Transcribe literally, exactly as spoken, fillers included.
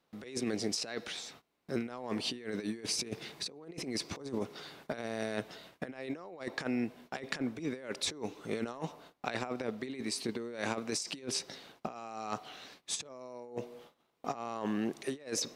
basements in Cyprus, and now I'm here in the U F C. So anything is possible, uh, and I know I can I can be there too. You know, I have the abilities to do it. I have the skills. Uh, so um, yes,